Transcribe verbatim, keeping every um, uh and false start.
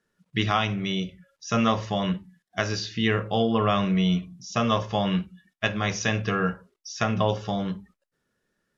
behind me, Sandalphon as a sphere all around me, Sandalphon at my center, Sandalphon